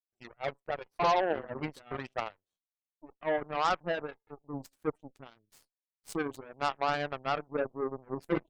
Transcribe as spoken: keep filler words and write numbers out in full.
I've got it oh, at least three times. Oh, no, I've had it at least fifty times. Seriously, I'm not lying. I'm not exaggerating. At least fifty